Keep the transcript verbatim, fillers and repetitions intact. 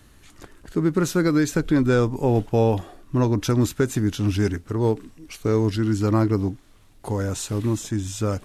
Htio bih pre svega da istaknem da je ovo po mnogo čemu specifičan žiri. Prvo, što je ovo žiri za nagradu koja se odnosi za